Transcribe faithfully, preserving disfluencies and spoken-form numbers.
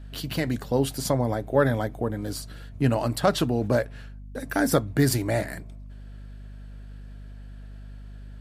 he can't be close to someone like Gordon. Like Gordon is, you know, untouchable, but that guy's a busy man.